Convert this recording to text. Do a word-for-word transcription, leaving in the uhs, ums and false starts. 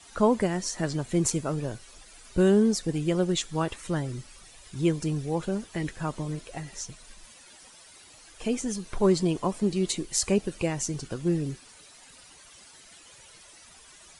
Coal gas has an offensive odour, burns with a yellowish-white flame, yielding water and carbonic acid. Cases of poisoning often due to escape of gas into the room.